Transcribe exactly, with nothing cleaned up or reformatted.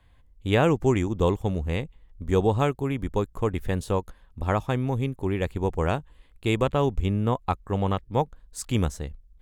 ইয়াৰ উপৰিও দলসমূহে ব্যৱহাৰ কৰি বিপক্ষৰ ডিফেন্সক ভাৰসাম্যহীন কৰি ৰাখিব পৰা কেইবাটাও ভিন্ন আক্ৰমণাত্মক স্কীম আছে।